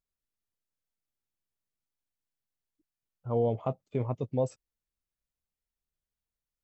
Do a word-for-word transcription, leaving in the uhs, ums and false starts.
هو محط في محطة مصر.